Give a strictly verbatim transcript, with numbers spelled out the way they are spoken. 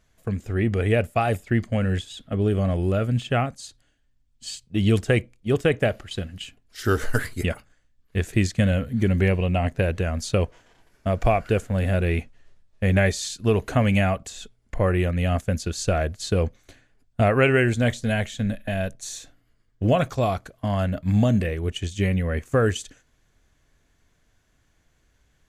from three, but he had five three-pointers, I believe, on eleven shots. You'll take you'll take that percentage. Sure, yeah. yeah. If he's gonna gonna be able to knock that down. So uh, Pop definitely had a a nice little coming out party on the offensive side. So uh, Red Raiders next in action at one o'clock on Monday, which is January first.